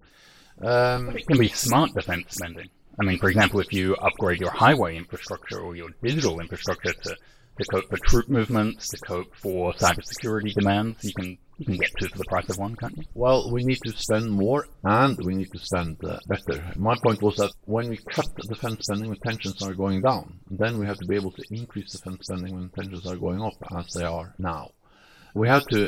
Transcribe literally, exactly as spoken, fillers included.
Um, it can be smart defense spending. I mean, for example, if you upgrade your highway infrastructure or your digital infrastructure to, to cope for troop movements, to cope for cybersecurity demands, you can you can get two for the price of one, can't you? Well, we need to spend more and we need to spend uh, better. My point was that when we cut defense spending when tensions are going down, then we have to be able to increase defense spending when tensions are going up, as they are now. We have to